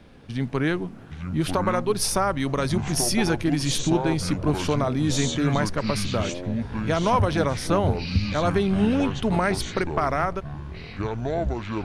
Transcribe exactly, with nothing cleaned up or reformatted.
de emprego. E os trabalhadores sabem, o Brasil precisa que eles estudem, se profissionalizem, tenham mais capacidade. E a nova geração, ela vem muito mais preparada.